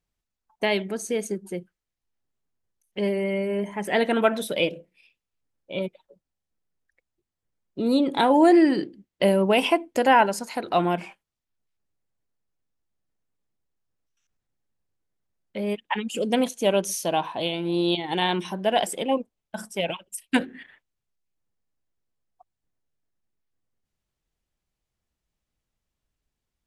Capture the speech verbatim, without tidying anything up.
طيب بصي يا ستي. أه هسألك انا برضو سؤال. أه مين اول أه واحد طلع على سطح القمر؟ أه انا مش قدامي اختيارات الصراحة، يعني انا محضرة اسئلة ومش اختيارات.